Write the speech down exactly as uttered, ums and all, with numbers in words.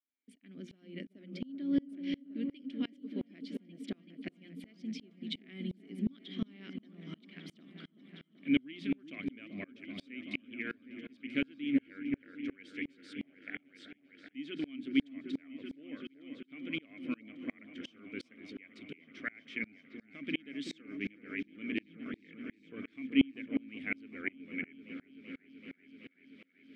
and it was valued at seventeen dollars, you would think twice before purchasing the stock, as the uncertainty of future earnings is much higher than a large cap stock. And the reason we're talking about margin of safety here is because of the inherent characteristics of small caps. These are the ones that we talked about before. A company offering a product or service that is yet to gain traction, a company that is serving a very limited market, or a company that only has a very limited